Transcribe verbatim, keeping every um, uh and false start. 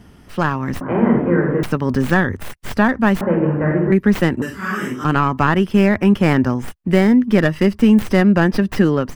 flowers, and irresistible desserts. Start by saving thirty-three percent on all body care and candles. Then get a fifteen stem bunch of tulips